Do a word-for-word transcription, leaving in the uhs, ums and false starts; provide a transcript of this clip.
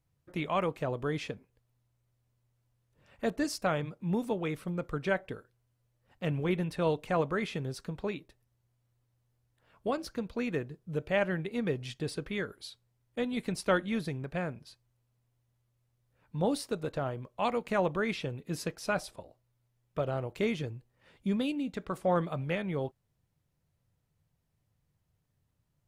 the auto calibration. At this time, move away from the projector and wait until calibration is complete. Once completed, the patterned image disappears, and you can start using the pens. Most of the time, auto calibration is successful, but on occasion, you may need to perform a manual